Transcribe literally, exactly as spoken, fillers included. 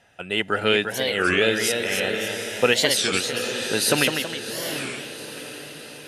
neighborhoods, neighborhoods areas, areas and, but it's just there's so many